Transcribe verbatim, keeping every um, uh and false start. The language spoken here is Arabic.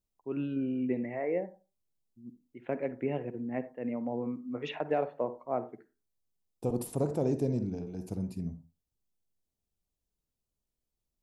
كل نهاية يفاجئك بيها غير النهاية التانية، وما هو مفيش حد يعرف يتوقعها على فكرة. طب اتفرجت على ايه تاني ل- لتارانتينو؟